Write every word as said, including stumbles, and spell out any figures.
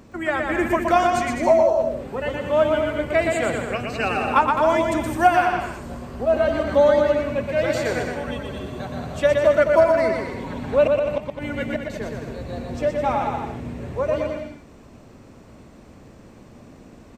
We are a beautiful country. Whoa. Where are you going on your vacation? France. I'm going to France. Where are you going on your vacation? Czech Republic. Where are you going on your vacation? Czech. Where are you?